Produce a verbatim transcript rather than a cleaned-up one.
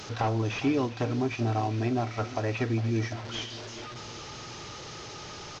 Taula així, el terme generalment es refereix a videojocs.